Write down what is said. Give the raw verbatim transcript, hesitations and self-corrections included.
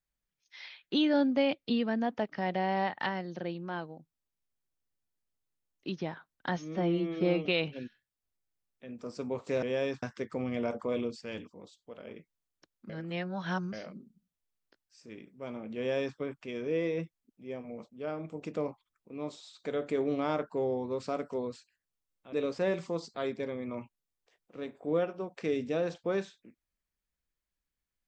y donde iban a atacar a- al Rey Mago. Y ya, hasta ahí Mm, llegué. en- entonces vos quedarías como en el arco de los elfos, por ahí. No Creo, ni mojamos. creo. Sí, bueno, yo ya después quedé, digamos, ya un poquito, unos, creo que un arco o dos arcos de los elfos, ahí terminó. Recuerdo que ya después